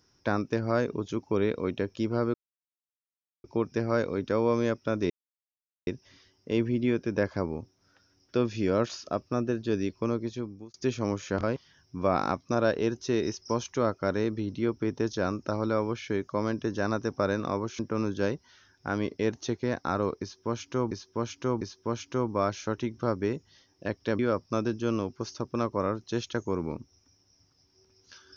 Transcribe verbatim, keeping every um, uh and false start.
টানতে হয় উঁচু করে, ওইটা কিভাবে করতে হয় ওইটাও আমি আপনাদের এই ভিডিওতে দেখাবো। তো ভিউয়ার্স, আপনাদের যদি কোনো কিছু বুঝতে সমস্যা হয় বা আপনারা এর চেয়ে স্পষ্ট আকারে ভিডিও পেতে চান তাহলে অবশ্যই কমেন্টে জানাতে পারেন। অবশ্যই অনুযায়ী আমি এর থেকে আরও স্পষ্ট স্পষ্ট স্পষ্ট বা সঠিকভাবে একটা ভিডিও আপনাদের জন্য উপস্থাপনা করার চেষ্টা করব।